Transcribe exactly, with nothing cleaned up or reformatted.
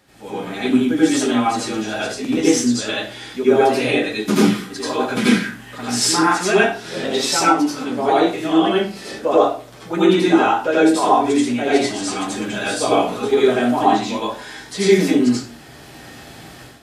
for me. And when you boost something around two hundred hertz, if you listen to it, you'll be able to hear that it's got like a kind of smack to it. It just sounds kind of right, if you know what I mean. But when you do that, don't start boosting your bass noise around two hundred hertz as well, because what you'll then find is you've got two things